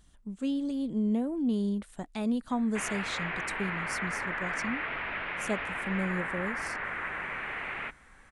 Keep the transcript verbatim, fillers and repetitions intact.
"Really no need for any conversation between us, Miss Le Breton," said the familiar voice.